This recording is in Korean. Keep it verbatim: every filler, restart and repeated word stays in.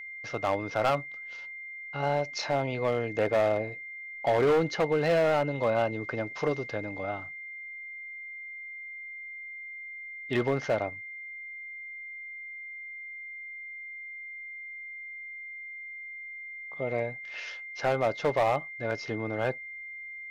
에서 나온 사람? 아, 참, 이걸 내가 어려운 척을 해야 하는 거야? 아니면 그냥 풀어도 되는 거야? 일본 사람. 그래. 잘 맞춰봐. 내가 질문을 할